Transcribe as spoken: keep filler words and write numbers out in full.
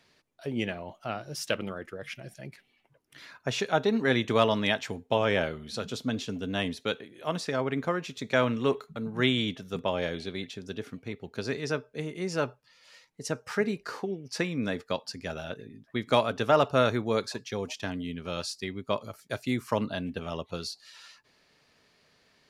you know, uh, a step in the right direction, I think. I should, I didn't really dwell on the actual bios. I just mentioned the names, but honestly, I would encourage you to go and look and read the bios of each of the different people, because it is a, it is a, it's a pretty cool team they've got together. We've got a developer who works at Georgetown University. We've got a, a few front end developers.